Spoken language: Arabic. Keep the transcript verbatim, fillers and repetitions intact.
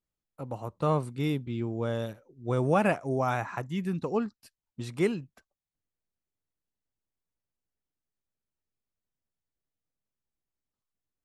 بحطها في جيبي و... وورق وحديد انت قلت، مش جلد؟